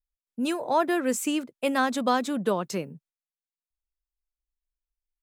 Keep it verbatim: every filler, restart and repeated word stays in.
New order received in ajubaju dot in.